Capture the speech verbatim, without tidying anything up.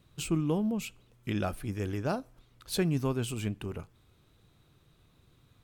sus lomos y la fidelidad ceñido de su cintura.